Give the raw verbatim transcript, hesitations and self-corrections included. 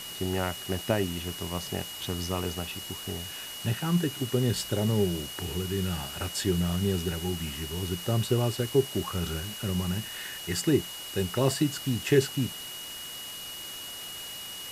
tím nějak netají, že to vlastně převzali z naší kuchyně. Nechám teď úplně stranou pohledy na racionální a zdravou výživu. Zeptám se vás jako kuchaře, Romane, jestli ten klasický český